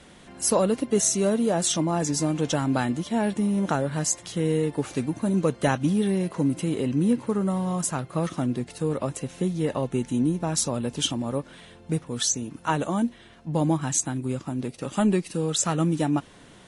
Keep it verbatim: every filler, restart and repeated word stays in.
سوالات بسیاری از شما عزیزان رو جمع‌بندی کردیم. قرار هست که گفتگو کنیم با دبیر کمیته علمی کرونا سرکار خانم دکتر عاطفه عابدینی و سوالات شما رو بپرسیم. الان با ما هستن گویا خانم دکتر. خانم دکتر سلام میگم.